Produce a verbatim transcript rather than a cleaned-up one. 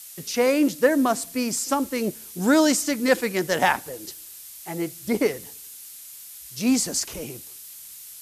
to change, there must be something really significant that happened. And it did. Jesus came.